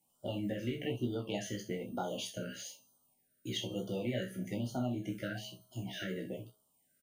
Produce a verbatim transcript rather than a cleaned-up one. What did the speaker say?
En Berlín recibió clases de Weierstrass y sobre teoría de funciones analíticas en Heidelberg.